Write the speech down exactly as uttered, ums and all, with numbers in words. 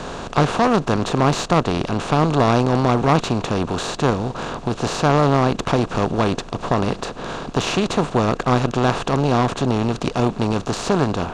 I followed them to my study and found lying on my writing table still, with the selenite paper weight upon it, the sheet of work I had left on the afternoon of the opening of the cylinder.